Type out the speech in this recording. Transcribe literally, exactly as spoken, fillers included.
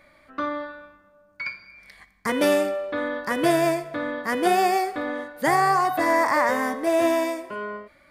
雨雨雨ざーざー雨